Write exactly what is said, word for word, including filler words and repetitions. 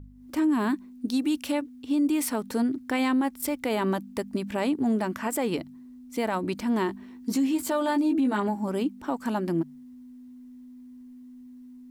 बिथाङा गिबि खेब हिन्दी सावथुन कयामत से कयामत तकनिफ्राय मुंदांखा जायो, जेराव बिथाङा जूही चावलानि बिमा महरै फाव खालामदोंमोन।